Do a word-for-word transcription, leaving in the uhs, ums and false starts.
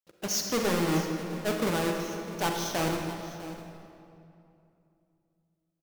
Ysgrifennu y gwaith darllen.